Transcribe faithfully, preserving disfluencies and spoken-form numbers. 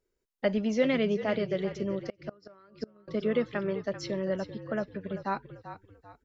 La divisione ereditaria delle tenute causò anche un'ulteriore frammentazione della piccola proprietà.